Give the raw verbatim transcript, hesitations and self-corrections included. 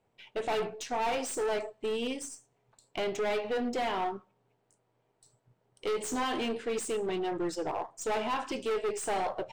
If I try select these and drag them down, it's not increasing my numbers at all. So I have to give Excel a